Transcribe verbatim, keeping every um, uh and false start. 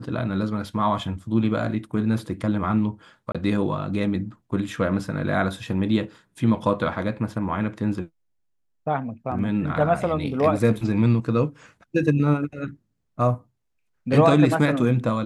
لا انا لازم اسمعه عشان فضولي بقى، لقيت كل الناس بتتكلم عنه وقد ايه هو جامد. كل شويه مثلا الاقي على السوشيال ميديا في مقاطع حاجات مثلا معينه بتنزل فاهمك فاهمك من انت ع- مثلا يعني اجزاء دلوقتي بتنزل منه كده اهو. حسيت ان انا اه. انت قول دلوقتي لي سمعته مثلا امتى